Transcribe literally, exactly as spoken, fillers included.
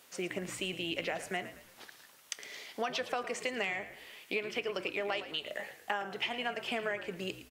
so you can see the adjustment. Once you're focused in there, you're going to take a look at your light meter. Um, depending on the camera, it could be